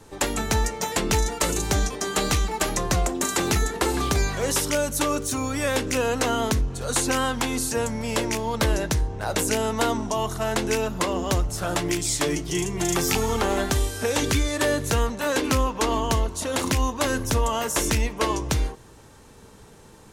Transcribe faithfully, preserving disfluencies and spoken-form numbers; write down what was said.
عشق تو توی دلم جاش همیشه میمونه، نبض من با خنده هات همیشگی میزونه. پیگیرتم دل رو با چه خوبه تو هستی با